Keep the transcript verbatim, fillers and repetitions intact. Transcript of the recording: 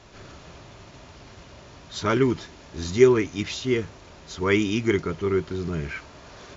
салют сделай и все свои игры которые ты знаешь